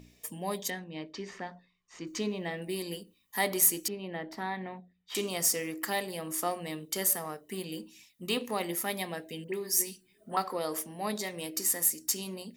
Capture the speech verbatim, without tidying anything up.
elfu moja mia tisa sitini na mbili hadi sitini na tano chini ya serikali ya Mfalme Mtesa wa Pili, ndipo alifanya mapinduzi mwaka wa elfu moja mia tisa sitini